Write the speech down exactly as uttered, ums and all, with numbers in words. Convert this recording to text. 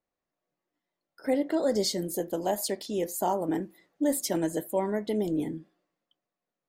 Critical editions of the Lesser Key of Solomon list him as a former dominion.